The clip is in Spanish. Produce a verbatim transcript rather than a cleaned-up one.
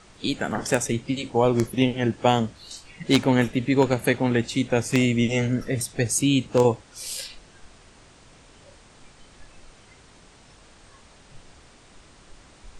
no sé, aceitico o algo y fríen el pan. Y con el típico café con lechita así, bien espesito.